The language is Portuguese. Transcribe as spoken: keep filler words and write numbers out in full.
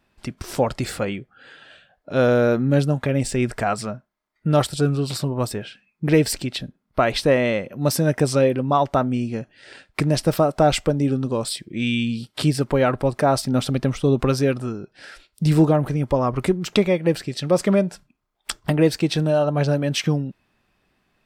tipo forte e feio, uh, mas não querem sair de casa, nós trazemos a solução para vocês. Graves Kitchen. Pá, isto é uma cena caseira, uma alta amiga, que nesta fase está a expandir o negócio e quis apoiar o podcast, e nós também temos todo o prazer de divulgar um bocadinho a palavra. O que é que é a Graves Kitchen? Basicamente, a Graves Kitchen é nada mais nada menos que um